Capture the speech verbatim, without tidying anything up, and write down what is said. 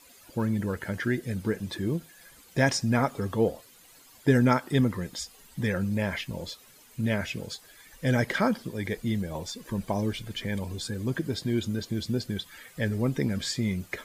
pouring into our country, and Britain too. That's not their goal. They're not immigrants. They are nationals. Nationals. And I constantly get emails from followers of the channel who say, look at this news and this news and this news. And the one thing I'm seeing